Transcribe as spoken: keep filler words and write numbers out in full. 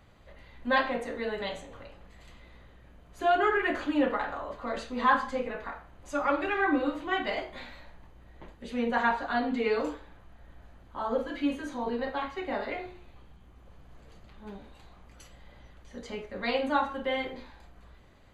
And that gets it really nice and clean. So in order to clean a bridle, of course, we have to take it apart. So I'm going to remove my bit, which means I have to undo all of the pieces holding it back together. So take the reins off the bit,